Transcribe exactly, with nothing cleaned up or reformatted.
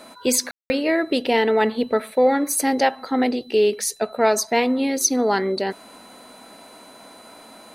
His career began when he performed stand-up comedy gigs across venues in London.